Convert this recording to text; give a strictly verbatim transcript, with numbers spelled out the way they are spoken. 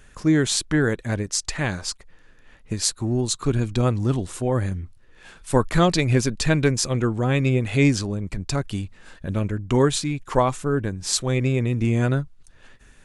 clear spirit at its task, his schools could have done little for him. For counting his attendance under Riney and Hazel in Kentucky, and under Dorsey, Crawford, and Swaney in Indiana,